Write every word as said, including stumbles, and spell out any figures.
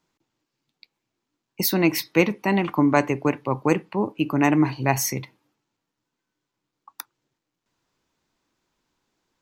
Es una experta en el combate cuerpo a cuerpo y con armas láser.